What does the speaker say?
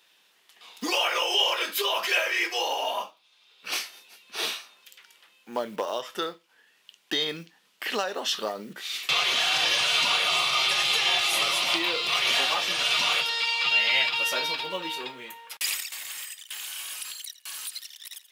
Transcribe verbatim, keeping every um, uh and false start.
I don't wanna talk anymore. Man beachte den Kleiderschrank. Viel überraschend. Nee, das heißt noch drunter nicht irgendwie.